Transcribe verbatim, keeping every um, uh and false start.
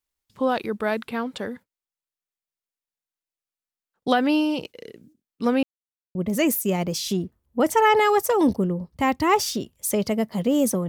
Pull out your bread counter. Let me, let me. Da zai siya da shi, wata rana wata ungulu ta tashi sai ta ga kare zaune.